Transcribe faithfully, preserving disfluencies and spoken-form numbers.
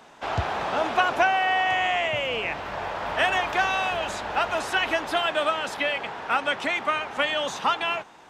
Mbappe! In it goes! At the second time of asking, and the keeper feels hung out.